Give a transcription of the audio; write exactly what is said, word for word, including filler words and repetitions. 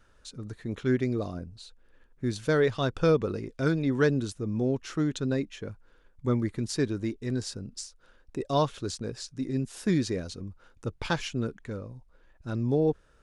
of the concluding lines, whose very hyperbole only renders them more true to nature when we consider the innocence, the artlessness, the enthusiasm, the passionate girl, and more